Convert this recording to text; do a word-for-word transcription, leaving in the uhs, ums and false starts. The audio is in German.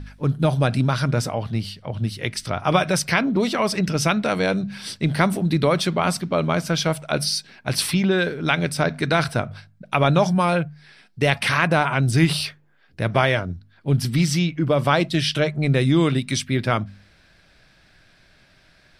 Und nochmal, die machen das auch nicht, auch nicht extra. Aber das kann durchaus interessanter werden im Kampf um die deutsche Basketballmeisterschaft, als, als viele lange Zeit gedacht haben. Aber nochmal, der Kader an sich, der Bayern, und wie sie über weite Strecken in der Euroleague gespielt haben,